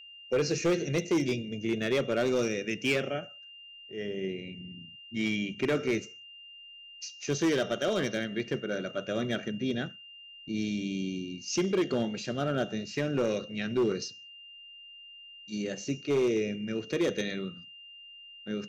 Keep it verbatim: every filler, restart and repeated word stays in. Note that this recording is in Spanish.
Por eso yo en este me inclinaría por algo de, de tierra. Eh, y creo que yo soy de la Patagonia también, ¿viste? Pero de la Patagonia Argentina. Y siempre como me llamaron la atención los ñandúes. Y así que me gustaría tener uno. Me